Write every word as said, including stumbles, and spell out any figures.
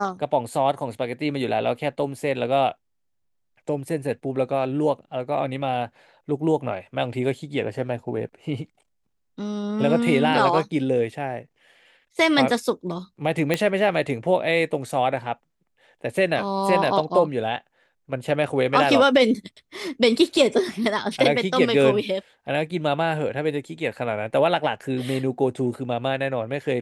กระป๋องซอสของสปาเกตตี้มาอยู่แล้วแล้วแค่ต้มเส้นแล้วก็ต้มเส้นเสร็จปุ๊บแล้วก็ลวกแล้วก็เอานี้มาลวกๆหน่อยบางทีก็ขี้เกียจก็ใช้ไมโครเวฟ อืแล้วก็เทมราดเหรอแล้วก็กินเลยใช่ความเส้นมันจะสุกเหรอหมายถึงไม่ใช่ไม่ใช่หมายถึงพวกไอ้ตรงซอสนะครับแต่เส้นอ๋อ่ะอเส้นอ่ะต้องอ๋ออ๋อต้มอยู่แล้วมันใช้ไมโครเวฟอ๋อไม่ได้หรอกคิดว่าเบนเบนขี้เกียจจนขนาดเอาอันนั้นเส้นไปต้มไมขี้เกียจเกินโครเวฟอันนั้นกินมาม่าเหอะถ้าเป็นจะขี้เกียจขนาดนั้นแต่ว่าหลักๆคือเมนู โก ทู คือมาม่าแน่นอนไม่เคย